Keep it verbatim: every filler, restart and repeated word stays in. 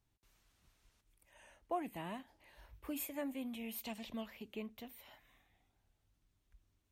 Bore dda. Pwy sydd am fynd i'r ystafell molchi gyntaf?